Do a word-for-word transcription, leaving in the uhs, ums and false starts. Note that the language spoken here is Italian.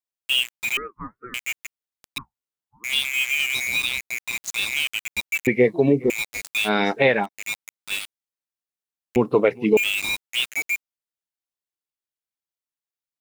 Perché comunque uh, era molto particolare.